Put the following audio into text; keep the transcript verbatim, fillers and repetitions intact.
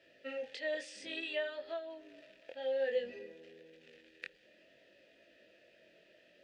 to see your home.